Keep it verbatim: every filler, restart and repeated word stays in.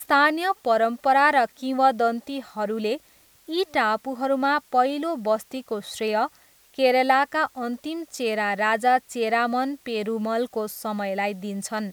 स्थानीय परम्परा र किंवदन्तीहरूले यी टापुहरूमा पहिलो बस्तीको श्रेय केरलाका अन्तिम चेरा राजा चेरामन पेरुमलको समयलाई दिन्छन्।